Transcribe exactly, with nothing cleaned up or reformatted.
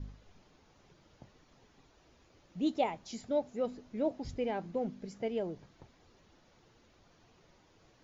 Витя, Чеснок вез Леху Штыря в дом престарелых.